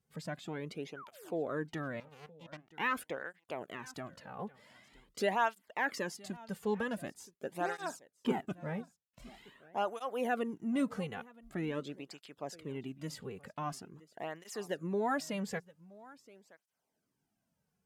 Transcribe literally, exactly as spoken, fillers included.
for sexual orientation before, during, and after Don't Ask, Don't Tell, to have access to the full benefits that veterans get, right? Uh, well, we have a new cleanup for the L G B T Q plus community this week. Awesome. And this is that more same-sex...